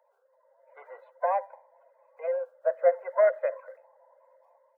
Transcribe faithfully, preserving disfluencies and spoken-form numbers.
This is back in the twenty-first century.